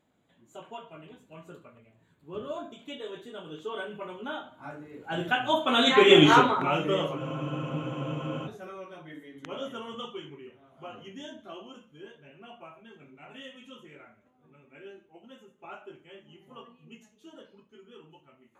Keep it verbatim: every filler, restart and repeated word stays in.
Support பண்ணுங்க, sponsor பண்ணுங்க. வெறும் டிக்கெட்டை வச்சு நம்ம இந்த ஷோ ரன் பண்ணோம்னா அது அது கட் ஆஃப் பண்ணாலே பெரிய விஷயம். அதுதான் செலவுக்கு தான் போய் முடியும். வர செலவு தான் போய் முடியும். பட் இதே தவிர்த்து நான் என்ன பார்த்தேன்னா இவங்க நிறைய விஷயம் செய்யறாங்க. நான் நிறைய ஆர்கனைசர்ஸ் பார்த்திருக்கேன். இவ்வளவு மிக்சரை கொடுக்கறதே ரொம்ப கம்மி.